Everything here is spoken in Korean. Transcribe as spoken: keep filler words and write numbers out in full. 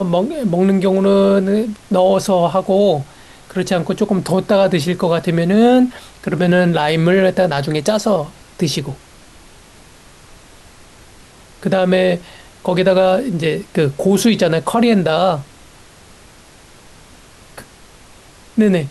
먹, 먹는 경우는 넣어서 하고, 그렇지 않고 조금 뒀다가 드실 것 같으면은, 그러면은 라임을 갖다 나중에 짜서 드시고, 그 다음에 거기다가 이제 그 고수 있잖아요. 커리앤더. 네네.